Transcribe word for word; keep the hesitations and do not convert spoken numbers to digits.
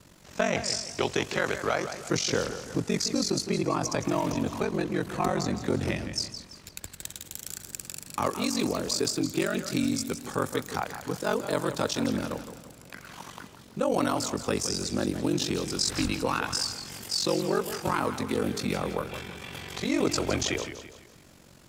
Thanks. You'll take care of it, right? For sure. With the exclusive Speedy Glass technology and equipment, your car's in good hands. Our Easy Wire system guarantees the perfect cut without ever touching the metal. No one else replaces as many windshields as Speedy Glass, so we're proud to guarantee our work. To you, it's a windshield.